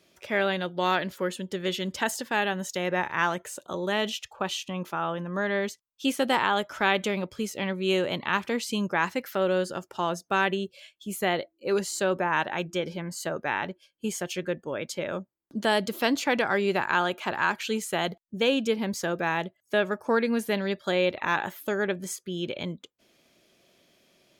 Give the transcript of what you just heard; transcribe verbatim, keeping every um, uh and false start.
Carolina Law Enforcement Division testified on this day about Alec's alleged questioning following the murders. He said that Alec cried during a police interview, and after seeing graphic photos of Paul's body, he said, "It was so bad. I did him so bad. He's such a good boy, too." The defense tried to argue that Alec had actually said they did him so bad. The recording was then replayed at a third of the speed, and